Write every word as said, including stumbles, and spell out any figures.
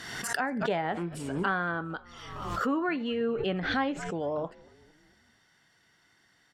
our guests, mm-hmm. um, who were you in high school?